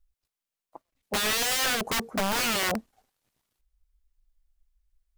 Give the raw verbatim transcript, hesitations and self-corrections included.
오, 그렇군요.